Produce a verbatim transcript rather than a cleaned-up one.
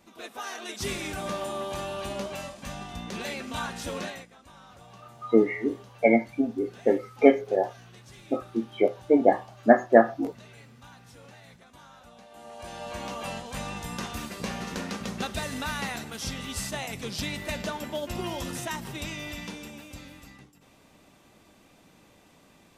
Per farle giro, le macciole. Ce jeu est la suite de Space Caster, sorti sur Sega Master System. Ma belle-mère me chérissait que j'étais donc bon pour sa fille.